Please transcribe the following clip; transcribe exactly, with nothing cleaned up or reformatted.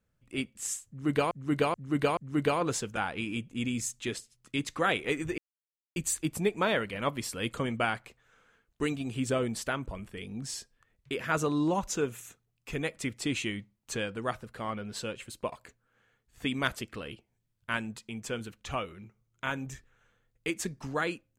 it's regard regard regard regardless of that, it, it is just it's great. It, it, it's it's Nick Meyer again, obviously coming back, bringing his own stamp on things. It has a lot of connective tissue to The Wrath of Khan and The Search for Spock, thematically and in terms of tone, and it's a great